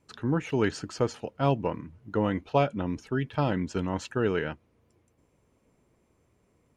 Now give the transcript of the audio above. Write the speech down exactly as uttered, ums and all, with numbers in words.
It was a commercially successful album, going platinum three times in Australia.